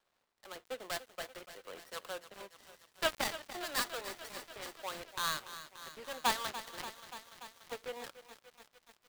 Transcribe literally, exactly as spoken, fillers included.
and like chicken breast is like basically still protein. So yeah, just from a natural nutrition standpoint, um, if you can find like nice chicken